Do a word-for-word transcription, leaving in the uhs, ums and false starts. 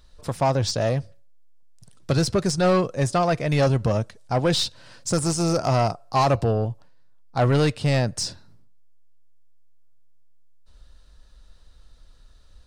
for Father's Day. But this book is no, it's not like any other book. I wish, since this is uh, Audible, I really can't.